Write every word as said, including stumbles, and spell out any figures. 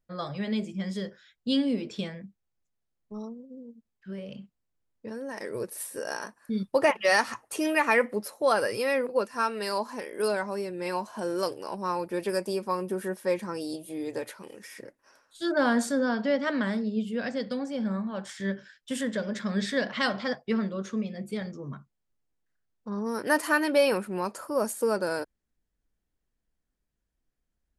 冷，因为那几天是阴雨天。哦，对，原来如此。嗯，我感觉还听着还是不错的，因为如果它没有很热，然后也没有很冷的话，我觉得这个地方就是非常宜居的城市。是的，是的，对，它蛮宜居，而且东西很好吃，就是整个城市还有它有很多出名的建筑嘛。哦，那它那边有什么特色的